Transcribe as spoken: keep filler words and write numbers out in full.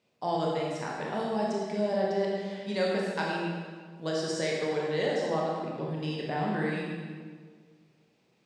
all the things happen. Oh, I did good, I did, you know, because, I mean, let's just say it for what it is. A lot of people who need a boundary